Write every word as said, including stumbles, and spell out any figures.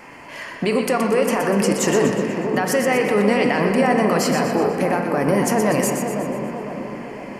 미국 정부의 자금 지출은 납세자의 돈을 낭비하는 것이라고 백악관은 설명했습니다.